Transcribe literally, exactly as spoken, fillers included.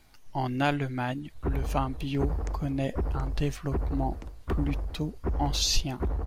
En Allemagne, le vin bio connaît un développement plutôt ancien.